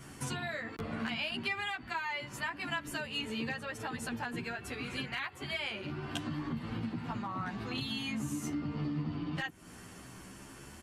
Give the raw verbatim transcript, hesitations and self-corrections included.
Sir, I ain't giving up, guys. Not giving up so easy. You guys always tell me sometimes I give up too easy. Not today. Come on, please. That's